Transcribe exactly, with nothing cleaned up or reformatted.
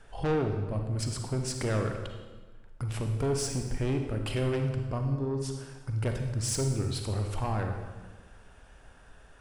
Oh, but Missus Quint's garret, and for this he paid by carrying the bundles and getting the cinders for her fire.